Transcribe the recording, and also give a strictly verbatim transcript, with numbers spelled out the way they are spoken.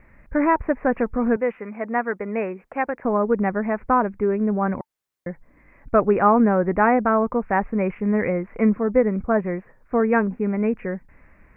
Perhaps if such a prohibition had never been made, Capitola would never have thought of doing the one or the other. But we all know the diabolical fascination there is in forbidden pleasures for young human nature.